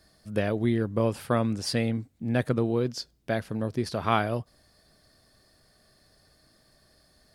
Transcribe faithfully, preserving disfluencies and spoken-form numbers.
that we are both from the same neck of the woods, back from Northeast Ohio.